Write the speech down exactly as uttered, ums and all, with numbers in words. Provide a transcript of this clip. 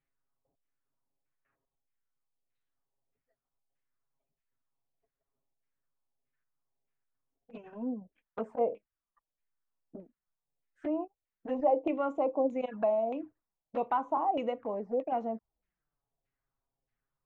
Sim, você, sim, do jeito que você cozinha bem, vou passar aí depois, viu, pra gente.